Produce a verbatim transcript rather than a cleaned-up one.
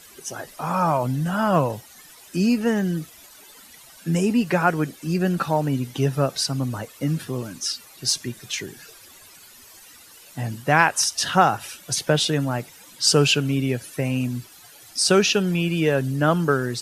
it's like, oh no, even maybe God would even call me to give up some of my influence to speak the truth. And that's tough, especially in like social media fame, social media numbers